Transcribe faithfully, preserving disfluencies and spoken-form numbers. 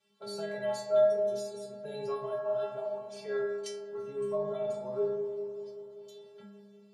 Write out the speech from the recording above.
A second aspect of just some things on my mind that I want to share with you from God's Word.